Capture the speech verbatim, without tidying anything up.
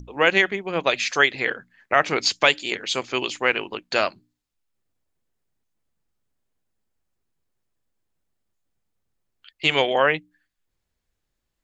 red hair people have like straight hair. Naruto had spiky hair, so if it was red, it would look dumb. Himawari,